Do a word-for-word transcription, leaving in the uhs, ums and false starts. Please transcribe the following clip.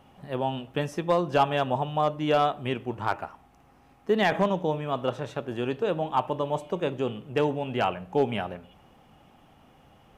এবং প্রিন্সিপাল জামিয়া মোহাম্মদিয়া মিরপুর ঢাকা। তিনি এখনও কওমি মাদ্রাসার সাথে জড়িত এবং আপাতমস্তক একজন দেওবন্দি আলেম, কওমি আলেম।